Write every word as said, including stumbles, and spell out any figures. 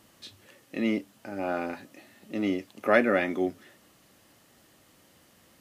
any uh, any greater angle